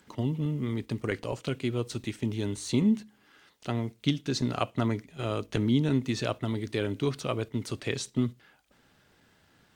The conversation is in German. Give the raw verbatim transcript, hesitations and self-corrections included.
Kunden mit dem Projektauftraggeber zu definieren sind. Dann gilt es in Abnahmeterminen, diese Abnahmekriterien durchzuarbeiten, zu testen.